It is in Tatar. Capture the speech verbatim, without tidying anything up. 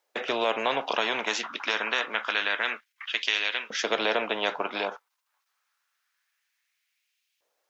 Елларыннан ук район гәзит битләрендә мәкаләләрем, хикәяләрем, шигырьләрем дөнья күрделәр.